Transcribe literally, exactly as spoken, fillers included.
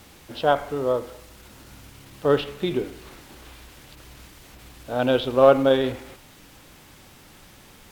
chapter of First Peter. And as the Lord may